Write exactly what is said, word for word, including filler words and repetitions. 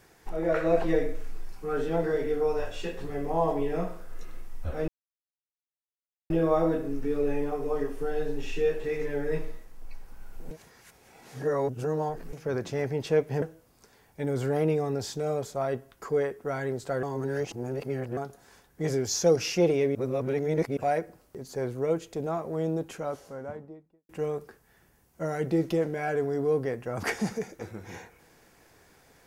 I got lucky. I, when I was younger, I gave all that shit to my mom, you know? I knew I wouldn't be able to hang out with all your friends and shit, taking everything. Drove Zermatt for the championship, and it was raining on the snow, so I quit riding and started home because it was so shitty. With a pipe, it says Roach did not win the truck, but I did get drunk, or I did get mad, and we will get drunk.